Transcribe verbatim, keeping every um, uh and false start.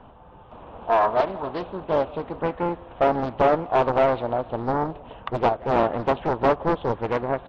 Alrighty, well this is the circuit breaker finally done. All the wires are nice and moved. We got uh, industrial Velcro, so if it ever has to